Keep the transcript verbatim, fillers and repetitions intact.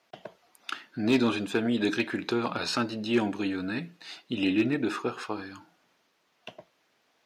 Né dans une famille d'agriculteurs à Saint-Didier-en-Brionnais, il est l'aîné de frères frères.